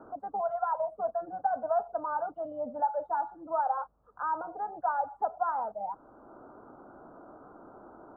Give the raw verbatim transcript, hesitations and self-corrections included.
आयोजित होने वाले स्वतंत्रता दिवस समारोह के लिए जिला प्रशासन द्वारा आमंत्रण कार्ड छपवाया गया।